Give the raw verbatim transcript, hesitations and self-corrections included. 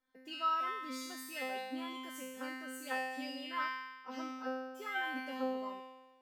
प्रतिवारं विश्वस्य वैज्ञानिकसिद्धान्तस्य अध्ययनेन अहम् अत्यानन्दितः भवामि।